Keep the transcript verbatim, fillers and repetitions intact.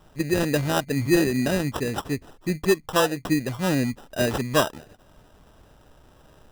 began to happen here in Manchester, he took Carter to the home as a butler.